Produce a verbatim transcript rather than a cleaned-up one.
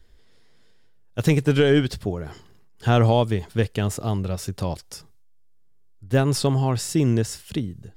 Jag tänker inte dra ut på det. Här har vi veckans andra citat. Den som har sinnesfrid